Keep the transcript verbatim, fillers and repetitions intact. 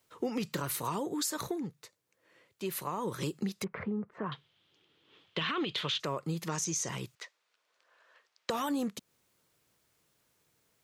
und mit einer Frau rauskommt. Die Frau redet mit dem Kind zusammen. Der Hamid versteht nicht, was sie sagt. Da nimmt